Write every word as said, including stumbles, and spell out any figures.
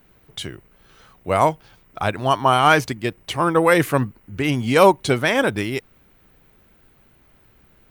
to? Well, I want my eyes to get turned away from being yoked to vanity